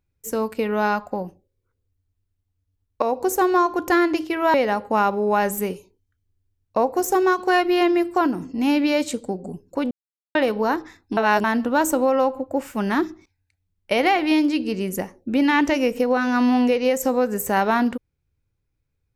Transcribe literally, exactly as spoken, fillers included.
sookerwako. Okusoma okutandikirwa era kwa buwaze. Okusoma kw'ebyemikono n'ebyekikugu kukolebwa ng'abantu basobola okukufuna era ebyenjigiriza binaategekebwanga mu ngeri esobozesa abantu